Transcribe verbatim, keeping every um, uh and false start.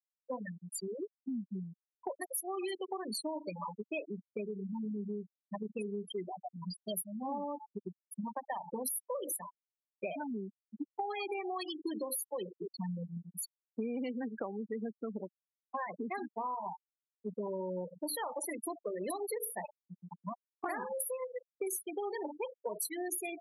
そうなんです。うんうん。こうなんかそういうところに焦点を当てて売ってる日本のナビ系 YouTuber がありまして、その、その方はドスコイさんで、うん、どこへでも行くドスコイっていうチャンネルなんです。えー、なんか面白そう。はい。なんか、えっと、私は私よりちょっとよんじゅっさいかな。男性ですけど、でも結構中性